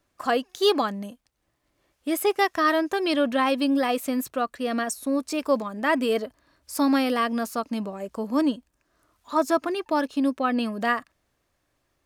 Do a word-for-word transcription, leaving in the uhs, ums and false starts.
खै के भन्ने! यसैका कारण त मेरो ड्राइभिङ लाइसेन्स प्रक्रियामा सोचेको भन्दा धेर समय लाग्न सक्ने भएको हो नि। अझ पनि पर्खिनुपर्ने हुँदा...